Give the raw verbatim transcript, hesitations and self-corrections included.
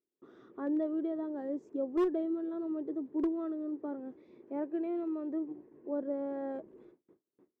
அந்த வீடியோ தான் கைஸ். எவ்வளோ டைமண்ட்லாம் நம்மகிட்ட பிடுங்குவானுங்கன்னு பாருங்கள். ஏற்கனவே நம்ம வந்து ஒரு